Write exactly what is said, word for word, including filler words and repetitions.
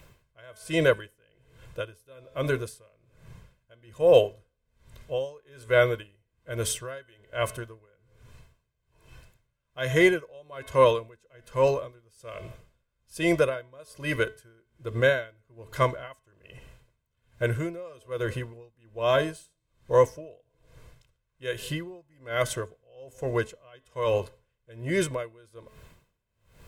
I have seen everything that is done under the sun, and behold, all is vanity and a striving after the wind. I hated all my toil in which I toil under the sun, seeing that I must leave it to the man who will come after me. And who knows whether he will be wise or a fool? Yet he will be master of all for which I toiled and used my wisdom